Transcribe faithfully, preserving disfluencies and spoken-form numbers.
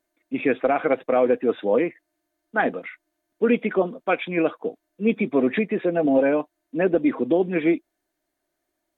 Jih je strah razpravljati o svojih? Najbrž. Politikom pač ni lahko. Niti poročiti se ne morejo, ne da bi hudobneži